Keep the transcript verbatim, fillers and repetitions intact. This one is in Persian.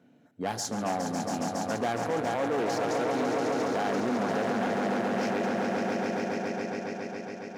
یأس و ناامیدی و در کل حال و احساساتی در یه مدت